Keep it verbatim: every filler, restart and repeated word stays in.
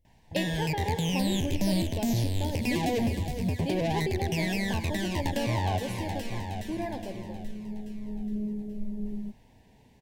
ଏଠାକାର ଖଣିଗୁଡ଼ିକରେ ଗଚ୍ଛିତ ଦୀର୍ଘଦିନ ପାଇଁ ତାପନ କେନ୍ଦ୍ରର ଆବଶ୍ୟକତା ପୂରଣ କରିବ।